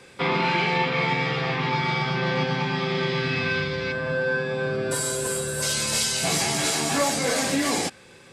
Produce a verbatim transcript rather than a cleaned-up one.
Stronger than you.